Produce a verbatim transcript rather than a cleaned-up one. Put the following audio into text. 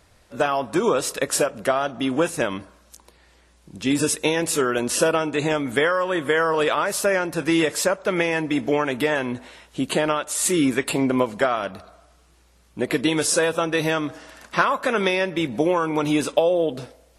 thou doest, except God be with him? Jesus answered and said unto him, Verily, verily, I say unto thee, except a man be born again, he cannot see the kingdom of God. Nicodemus saith unto him, How can a man be born when he is old?